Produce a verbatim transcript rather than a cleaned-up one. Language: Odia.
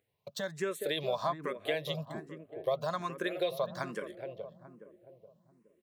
ଆଚାର୍ଯ୍ୟ ଶ୍ରୀ ମହାପ୍ରଜ୍ଞାଜୀଙ୍କୁ ପ୍ରଧାନମନ୍ତ୍ରୀଙ୍କ ଶ୍ରଦ୍ଧାଞ୍ଜଳି।